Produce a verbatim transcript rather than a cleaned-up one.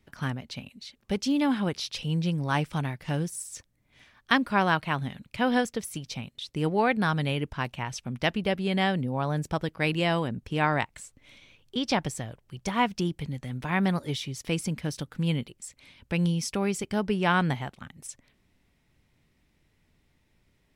climate change. But do you know how it's changing life on our coasts? I'm Carlisle Calhoun, co-host of Sea Change, the award-nominated podcast from W W N O, New Orleans Public Radio, and P R X. Each episode, we dive deep into the environmental issues facing coastal communities, bringing you stories that go beyond the headlines.